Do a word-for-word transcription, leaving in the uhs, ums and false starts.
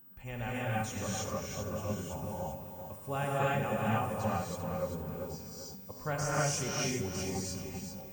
Pan-African structure of the fall. A flag that now flies on the oppressed shape